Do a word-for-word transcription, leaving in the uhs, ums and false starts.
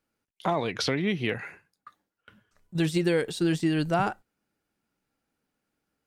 Alex, are you here? There's either so there's either that